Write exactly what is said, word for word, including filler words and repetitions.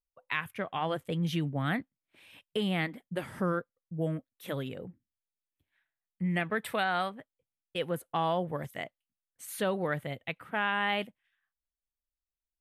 after all the things you want, and the hurt won't kill you. Number twelve, it was all worth it. So worth it. I cried.